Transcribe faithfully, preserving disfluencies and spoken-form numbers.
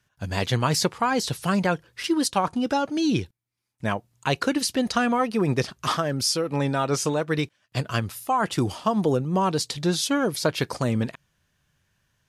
Imagine my surprise to find out she was talking about me. Now, I could have spent time arguing that I'm certainly not a celebrity, and I'm far too humble and modest to deserve such acclaim and